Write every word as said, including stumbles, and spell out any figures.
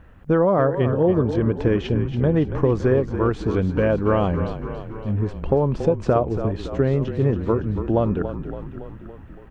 There are, in Oldham's imitation, many prosaic verses and bad rhymes, and his poem sets out with a strange inadvertent blunder.